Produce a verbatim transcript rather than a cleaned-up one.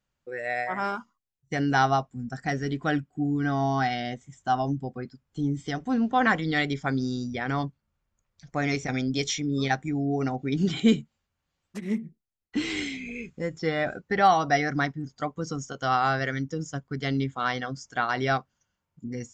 dove Ah, si andava appunto a casa di qualcuno e si stava un po' poi tutti insieme, un po', un po' una riunione di famiglia, no? Poi noi siamo in diecimila più uno, quindi eh, cioè, però vabbè, io ormai purtroppo sono stata veramente un sacco di anni fa in Australia,